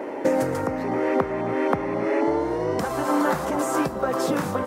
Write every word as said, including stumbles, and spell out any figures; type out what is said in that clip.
Nothing I can see but you.